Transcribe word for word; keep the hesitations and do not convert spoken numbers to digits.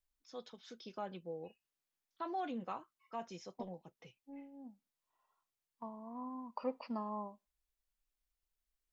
그래서 접수 기간이 뭐 삼월인가까지 있었던 것 같아. 음, 아, 그렇구나.